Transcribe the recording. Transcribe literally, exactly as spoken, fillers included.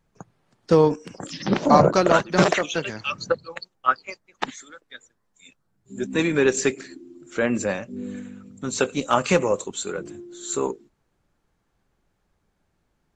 तो आपका लॉकडाउन कब तक है? आप सब लोग आंखें इतनी खूबसूरत कैसे होती हैं? जितने भी मेरे सिख फ्रेंड्स हैं उन सबकी आंखें बहुत खूबसूरत हैं। सो